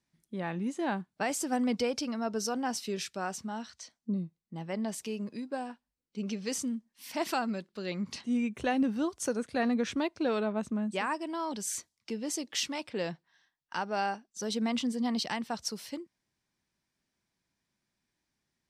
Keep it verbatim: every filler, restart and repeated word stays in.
Ja, Lisa. Weißt du, wann mir Dating immer besonders viel Spaß macht? Nö. Na, wenn das Gegenüber den gewissen Pfeffer mitbringt. Die kleine Würze, das kleine Geschmäckle oder was meinst du? Ja, genau, das gewisse Geschmäckle. Aber solche Menschen sind ja nicht einfach zu finden.